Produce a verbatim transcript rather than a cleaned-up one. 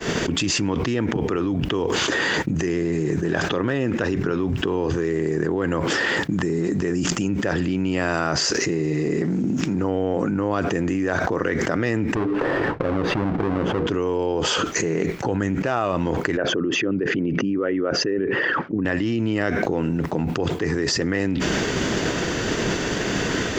muchísimo tiempo, producto de, de las tormentas y productos de, de bueno, de, de distintas líneas eh, no, no atendidas correctamente. Cuando siempre nosotros eh, comentábamos que la solución definitiva iba a ser una línea con, con postes de cemento